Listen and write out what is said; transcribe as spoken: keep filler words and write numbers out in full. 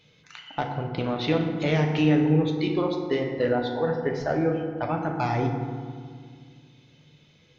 A continuación, he aquí algunos títulos de entre las obras del sabio Tabatabá'i.